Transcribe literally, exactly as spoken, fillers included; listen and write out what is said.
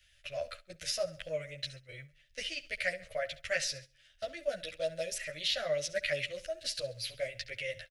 clock, with the sun pouring into the room, the heat became quite oppressive, and we wondered when those heavy showers and occasional thunderstorms were going to begin.